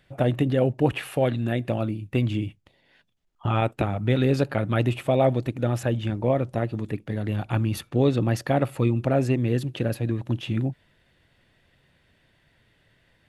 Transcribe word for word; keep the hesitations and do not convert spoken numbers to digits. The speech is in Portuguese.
Tá, entendi. É o portfólio, né? Então, ali, entendi. Ah, tá. Beleza, cara. Mas deixa eu te falar, eu vou ter que dar uma saidinha agora, tá? Que eu vou ter que pegar ali a, a minha esposa. Mas, cara, foi um prazer mesmo tirar essa dúvida contigo.